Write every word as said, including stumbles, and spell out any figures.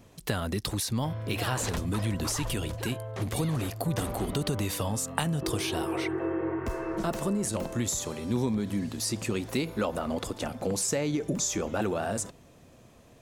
T'as un détroussement et grâce à nos modules de sécurité, nous prenons les coûts d'un cours d'autodéfense à notre charge. Apprenez-en plus sur les nouveaux modules de sécurité lors d'un entretien conseil ou sur Baloise.